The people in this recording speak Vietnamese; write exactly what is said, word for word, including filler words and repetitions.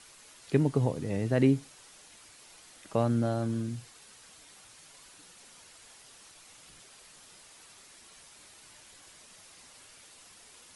kiếm một cơ hội để ra đi. Còn um,